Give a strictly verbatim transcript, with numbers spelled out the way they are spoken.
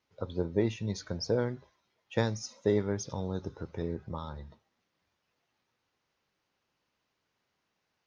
Observation is concerned, chance favors only the prepared mind.